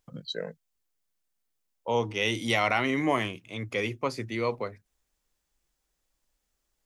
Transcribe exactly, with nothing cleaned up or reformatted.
Atención. Ok, y ahora mismo, ¿en, en qué dispositivo, pues?